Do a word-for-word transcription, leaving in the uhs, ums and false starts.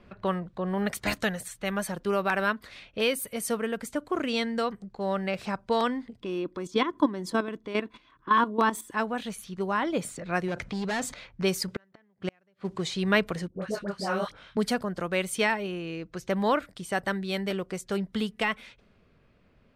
con, con un experto en estos temas, Arturo Barba, es, es sobre lo que está ocurriendo con eh, Japón, que pues ya comenzó a verter aguas, aguas residuales radioactivas de su planta nuclear de Fukushima, y por supuesto ha causado mucha controversia, eh, pues temor quizá también de lo que esto implica